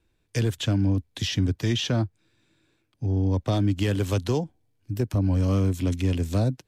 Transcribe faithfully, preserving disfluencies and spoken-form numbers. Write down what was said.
אלף תשע מאות תשעים ותשע, הוא הפעם הגיע לבדו, מדי פעם הוא היה אוהב להגיע לבד,